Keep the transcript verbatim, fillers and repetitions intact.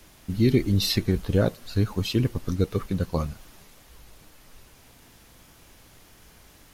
Нигерию и Секретариат за их усилия по подготовке доклада.